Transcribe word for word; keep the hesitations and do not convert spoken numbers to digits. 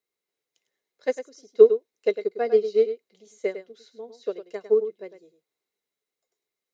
Presque aussitôt, quelques pas légers glissèrent doucement sur les carreaux du palier.